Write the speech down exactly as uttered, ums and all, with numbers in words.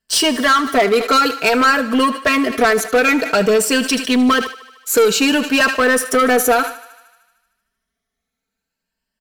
पांचशे ग्राम Fevicol M R glue pen transparent अधेसिव्हची किंमत सयशीं रुपया परस चड आसा?